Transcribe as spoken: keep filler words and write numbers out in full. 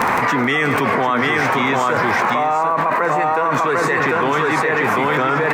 sentimento com a justiça, com a justiça apresentando suas certidões e verificando